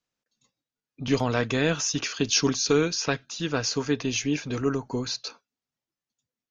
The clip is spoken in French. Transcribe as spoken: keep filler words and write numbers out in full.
Durant la guerre, Siegfried Schultze s'active à sauver des Juifs de l'Holocauste.